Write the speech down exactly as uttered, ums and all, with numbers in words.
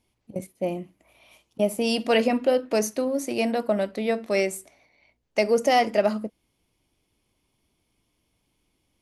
Este, y así, por ejemplo, pues tú siguiendo con lo tuyo, pues, ¿te gusta el trabajo que